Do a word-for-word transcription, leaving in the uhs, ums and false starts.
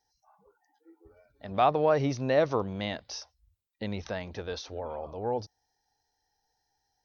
And by the way, he's never meant anything to this world. The world's